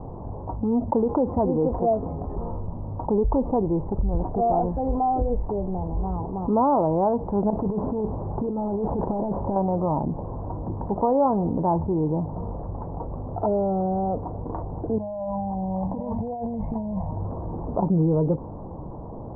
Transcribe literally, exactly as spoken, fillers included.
Mm, koliko je sad visok? Koliko je sad visok, Milo, što kaže? Sad je malo više od mene, malo, malo. Malo, jel? To znači da si ti malo više porastao nego on. U koji on razred ide? Uh, no, drugi, ja mislim. A nije valjda